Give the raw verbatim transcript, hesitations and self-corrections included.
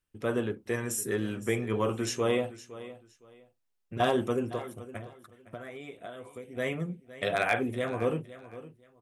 البادل، التنس، البنج برضو شويه. لا البادل تحفه، فاهم؟ فانا ايه، انا واخواتي دايما الالعاب اللي فيها مضارب